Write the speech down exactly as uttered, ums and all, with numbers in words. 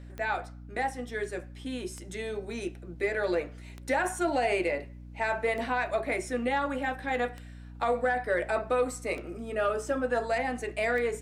Without messengers of peace do weep bitterly. Desolated have been high. Okay, so now we have kind of a record, a boasting, you know, some of the lands and areas